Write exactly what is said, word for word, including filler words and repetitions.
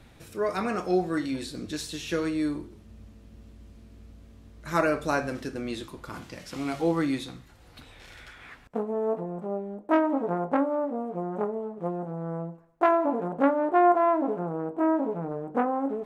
Throw, I'm going to overuse them just to show you how to apply them to the musical context. I'm going to overuse them.